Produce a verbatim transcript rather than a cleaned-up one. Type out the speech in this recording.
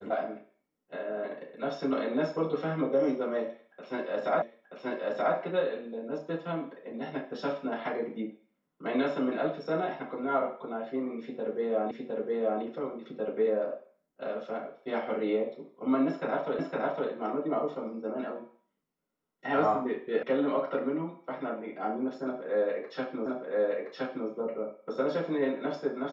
لا، آه، نفس النوع- الناس برضو فاهمة ده من زمان. أصل ساعات أصل ساعات كده الناس بتفهم إن إحنا اكتشفنا حاجة جديدة، مع إن مثلا من ألف سنة إحنا كنا نعرف كنا عارفين إن في تربية عنيفة، وإن في تربية آه، ف- فيها حريات. هم الناس كانت عارفة الناس كانت عارفة المعلومات دي معروفة من زمان قوي. إحنا بس اه. ب- بنتكلم أكتر منهم، فإحنا بن- عاملين نفسنا آه، اكتشفنا آه، اكتشفنا الذرة. بس أنا شايف إن نفس نفس